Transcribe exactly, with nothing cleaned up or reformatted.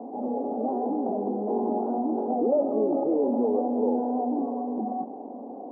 Ladies, hear your applause.